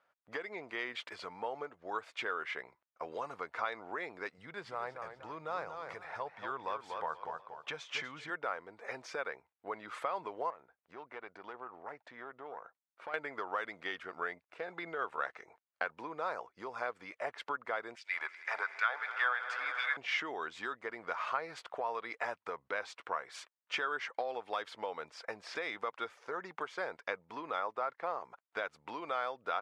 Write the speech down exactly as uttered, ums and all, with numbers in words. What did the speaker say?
Getting engaged is a moment worth cherishing. A one-of-a-kind ring that you design at Blue Nile can help your love sparkle. Just choose your diamond and setting. When you've found the one, you'll get it delivered right to your door. Finding the right engagement ring can be nerve-wracking. At Blue Nile, you'll have the expert guidance needed and a diamond guarantee that ensures you're getting the highest quality at the best price. Cherish all of life's moments and save up to thirty percent at Blue Nile dot com. That's Blue Nile dot